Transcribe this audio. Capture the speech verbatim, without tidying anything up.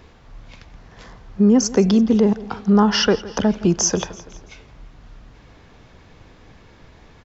место гибели наши тропицель